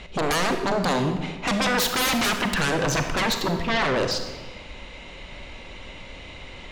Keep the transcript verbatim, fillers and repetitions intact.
He might, indeed, have been described at the time as a post-imperialist,